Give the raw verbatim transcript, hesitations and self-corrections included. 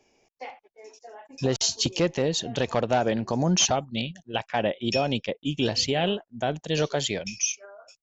Les xiquetes recordaven com un somni la cara irònica i glacial d'altres ocasions.